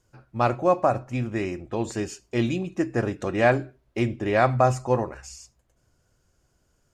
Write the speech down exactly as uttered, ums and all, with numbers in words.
marcó a partir de entonces el límite territorial entre ambas coronas.